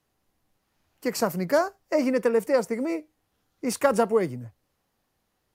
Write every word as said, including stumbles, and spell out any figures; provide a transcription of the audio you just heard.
Και ξαφνικά έγινε τελευταία στιγμή η σκάτζα που έγινε.